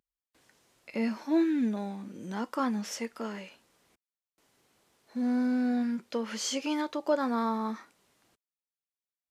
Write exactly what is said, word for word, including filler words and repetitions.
絵本の中の世界。ほーんと不思議なとこだな。